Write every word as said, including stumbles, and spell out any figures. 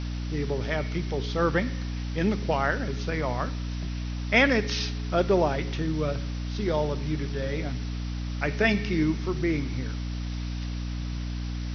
be able to have people serving in the choir as they are. And it's a delight to uh, see all of you today. And I thank you for being here.